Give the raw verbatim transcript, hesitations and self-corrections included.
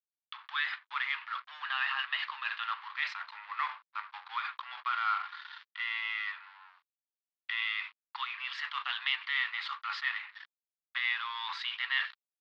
Tú puedes, por ejemplo, una vez al mes comerte una hamburguesa, como no. Tampoco es como para eh, eh, cohibirse totalmente de esos placeres. Pero sí tener